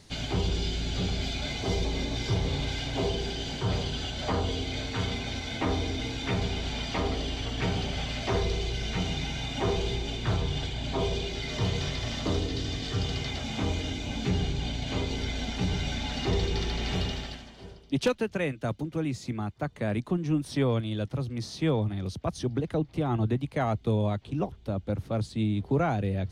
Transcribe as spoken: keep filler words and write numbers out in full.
diciotto e trenta, puntualissima, attacca Ricongiunzioni, la trasmissione, lo spazio blackoutiano dedicato a chi lotta per farsi curare, a